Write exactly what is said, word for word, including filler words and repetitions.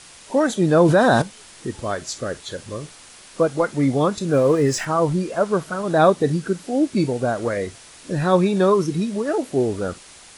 "Of course we know that," replied Striped Chipmunk. "But what we want to know is how he ever found out that he could fool people that way, and how he knows that he will fool them."